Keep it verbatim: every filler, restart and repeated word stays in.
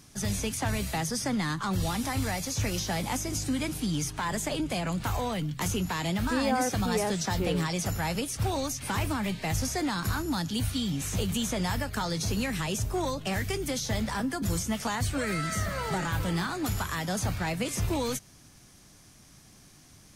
one thousand six hundred pesos na ang one-time registration as in student fees para sa enterong taon. As in para naman sa mga estudyanteng hali sa private schools, five hundred pesos na ang monthly fees. Igdi sa Naga College Senior High School, air-conditioned ang gabus na classrooms. Barato na ang magpa-adult sa private schools